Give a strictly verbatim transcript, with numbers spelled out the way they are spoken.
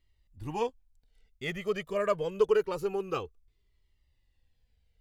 ধ্রুব, এদিক ওদিক করাটা বন্ধ করে ক্লাসে মন দাও!